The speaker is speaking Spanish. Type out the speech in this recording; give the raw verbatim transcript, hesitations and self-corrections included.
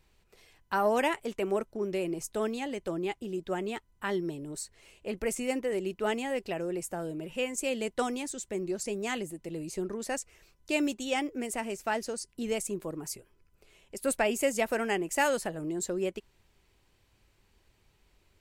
Ahora el temor cunde en Estonia, Letonia y Lituania al menos. El presidente de Lituania declaró el estado de emergencia y Letonia suspendió señales de televisión rusas que emitían mensajes falsos y desinformación. Estos países ya fueron anexados a la Unión Soviética.